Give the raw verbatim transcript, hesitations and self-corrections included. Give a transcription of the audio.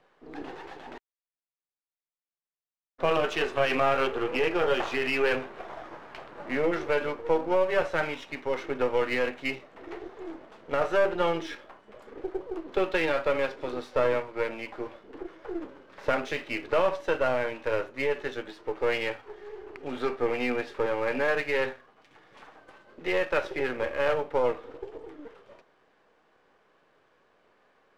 Po locie z Weimaru drugiego rozdzieliłem już według pogłowia. Samiczki poszły do wolierki na zewnątrz. Tutaj natomiast pozostają w gołębniku samczyki wdowce. Dałem im teraz diety, żeby spokojnie uzupełniły swoją energię. Dieta z firmy Eupol.